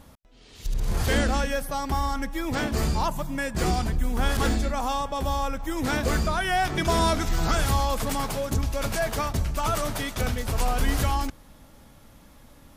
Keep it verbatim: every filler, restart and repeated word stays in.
टेढ़ा ये सामान क्यों है, आफत में जान क्यों है, मच रहा बवाल क्यों है, उल्टा ये दिमाग है। आसमां को छू कर देखा, तारों की करनी सवारी जान